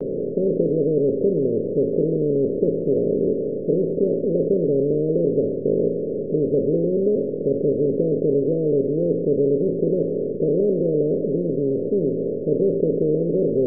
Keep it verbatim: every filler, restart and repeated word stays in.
Anche di avere commesso crimini sessuali rischia la condanna all'ergastolo. Lisa Bloom, rappresentante legale di otto delle vittime, parlando alla B B C, ha detto che l'Amber